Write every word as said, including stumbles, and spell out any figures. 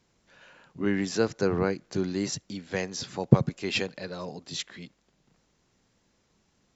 We reserve the right to list events for publication at our discretion.